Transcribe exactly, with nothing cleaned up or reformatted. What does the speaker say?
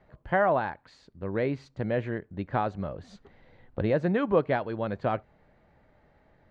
Parallax, The Race to Measure the Cosmos. But he has a new book out we want to talk